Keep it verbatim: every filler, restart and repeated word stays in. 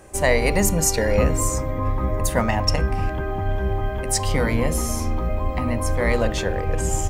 Say, it is mysterious, it's romantic, it's curious, and it's very luxurious.